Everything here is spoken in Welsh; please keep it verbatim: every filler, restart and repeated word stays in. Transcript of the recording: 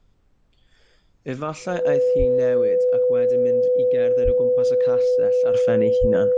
Efallai aeth hi'n newid ac wedyn mynd i gerdded o gwmpas y castell ar phen ei hunan.